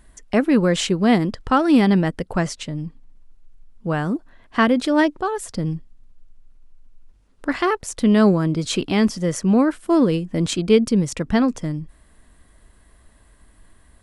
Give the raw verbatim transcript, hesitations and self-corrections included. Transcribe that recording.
Everywhere she went, Pollyanna met the question, "Well, how did you like Boston?" Perhaps to no one did she answer this more fully than she did to Mister Pendleton.